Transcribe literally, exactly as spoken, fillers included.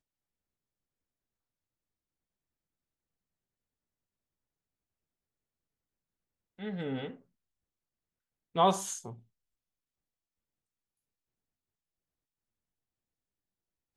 Uhum. Nossa.